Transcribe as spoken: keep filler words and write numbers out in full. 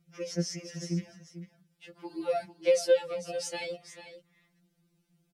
Oui, ça c'est, ça c'est bien. Du coup, euh, quelle serait votre conseil?